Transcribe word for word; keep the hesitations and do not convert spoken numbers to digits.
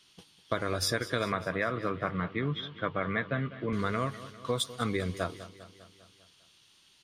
Per a la cerca de materials alternatius que permeten un menor cost ambiental.